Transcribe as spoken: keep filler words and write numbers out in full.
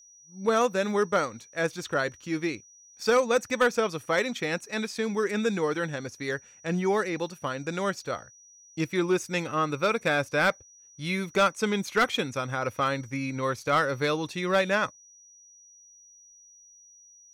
well, then we're boned, as described Q V. So let's give ourselves a fighting chance and assume we're in the Northern Hemisphere and you're able to find the North Star. If you're listening on the Vodacast app, you've got some instructions on how to find the North Star available to you right now.